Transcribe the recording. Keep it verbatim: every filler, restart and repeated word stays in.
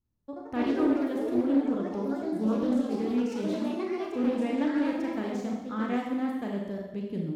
തടി കൊണ്ടുള്ള സ്റ്റൂളിന് പുറത്തോ ഗോതമ്പ് വിതറിയ ശേഷം ഒരു വെള്ളം നിറച്ച കലശം ആരാധനാ സ്ഥലത്ത് വെക്കുന്നു.